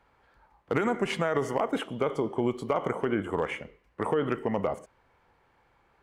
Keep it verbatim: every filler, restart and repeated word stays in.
Ринок починає розвиватись, коли туди приходять гроші, приходять рекламодавці.